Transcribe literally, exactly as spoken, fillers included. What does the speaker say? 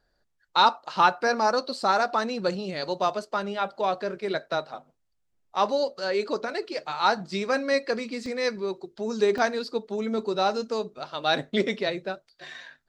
आप हाथ पैर मारो तो सारा पानी वही है, वो वापस पानी आपको आकर के लगता था। अब वो एक होता ना कि आज जीवन में कभी किसी ने पूल देखा नहीं, उसको पूल में कुदा दो तो हमारे लिए क्या ही था।